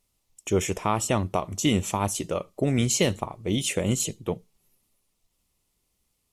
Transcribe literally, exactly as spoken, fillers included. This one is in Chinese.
这是他向党禁发起的公民宪法维权行动。